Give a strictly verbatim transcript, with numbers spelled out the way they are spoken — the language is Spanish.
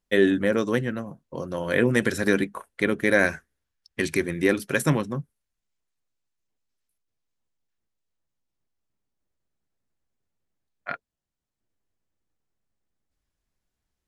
El mero dueño, ¿no? O no, era un empresario rico. Creo que era el que vendía los préstamos, ¿no? Ah,